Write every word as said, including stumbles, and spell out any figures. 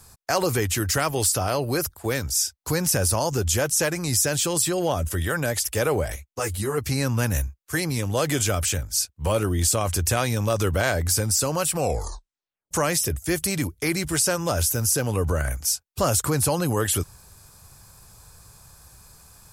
Elevate your travel style with Quince. Quince has all the jet-setting essentials you'll want for your next getaway, like European linen, premium luggage options, buttery soft Italian leather bags, and so much more. Priced at fifty to eighty percent less than similar brands. Plus, Quince only works with